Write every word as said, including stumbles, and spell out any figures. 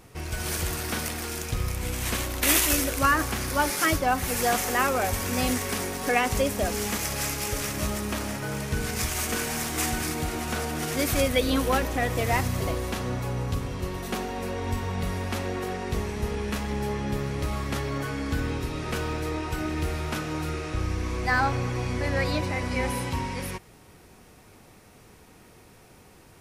This is one, one kind of the flower named Paracelsus. This is in water directly. Now we will introduce